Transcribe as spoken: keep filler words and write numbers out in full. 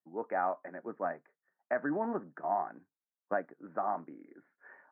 look out, and it was like everyone was gone, like zombies.